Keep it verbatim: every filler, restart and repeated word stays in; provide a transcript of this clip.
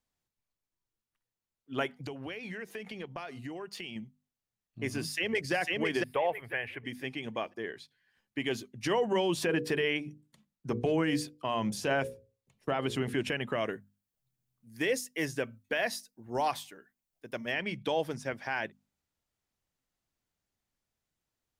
like the way you're thinking about your team mm-hmm. is the same exact same way exact, the Dolphin fans should be thinking about theirs. Because Joe Rose said it today, the boys, um, Seth, Travis Wingfield, Channing Crowder. This is the best roster that the Miami Dolphins have had